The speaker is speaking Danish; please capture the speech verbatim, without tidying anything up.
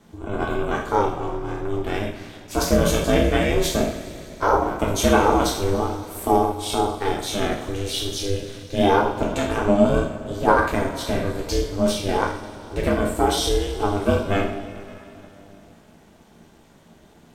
Når det nu er krav om nogle dage, så skal du sætte dig ind hver eneste potentielle arbejdsgiver, for så at kunne sige til, det er på den her måde, jeg kan skabe værdi hos jer. Det kan man først sige, når man ved, hvad